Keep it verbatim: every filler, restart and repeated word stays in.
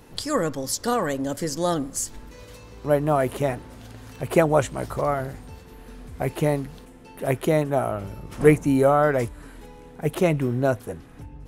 curable scarring of his lungs. Right now I can't. I can't wash my car. I can't, I can't uh, rake the yard. I, I can't do nothing.